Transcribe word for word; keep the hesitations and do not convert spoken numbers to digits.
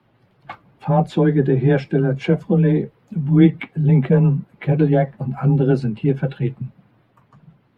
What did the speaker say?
Fahrzeuge der Hersteller Chevrolet, Buick, Lincoln, Cadillac und andere sind hier vertreten.